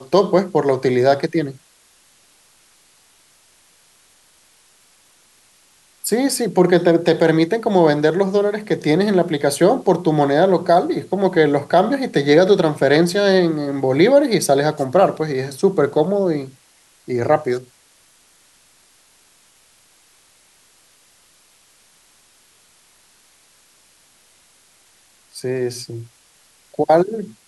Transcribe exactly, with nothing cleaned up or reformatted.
adoptó, pues, por la utilidad que tiene. Sí, sí, porque te, te permiten como vender los dólares que tienes en la aplicación por tu moneda local y es como que los cambias y te llega tu transferencia en, en bolívares y sales a comprar, pues, y es súper cómodo y, y rápido. Sí, sí. ¿Cuál?